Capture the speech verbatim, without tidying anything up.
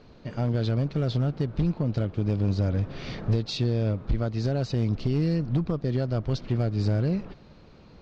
Angajamentul l-a sunat prin contractul de vânzare. Deci privatizarea se încheie după perioada post-privatizare.